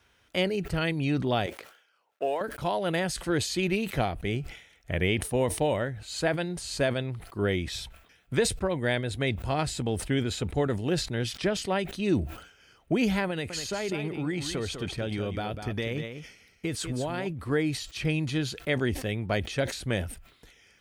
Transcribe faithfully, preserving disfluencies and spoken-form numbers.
anytime you'd like. Or call and ask for a C D copy at eight four four, seven seven, GRACE. This program is made possible through the support of listeners just like you. We have an exciting, an exciting resource, resource to tell you about, about today. today. It's, it's Why Grace Changes Everything by Chuck Smith.